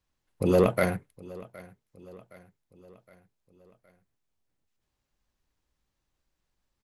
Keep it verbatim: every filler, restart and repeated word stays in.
ولا لا يعني؟